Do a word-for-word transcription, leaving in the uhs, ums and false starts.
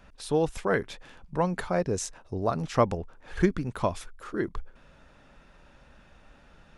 sore throat, bronchitis, lung trouble, whooping cough, croup.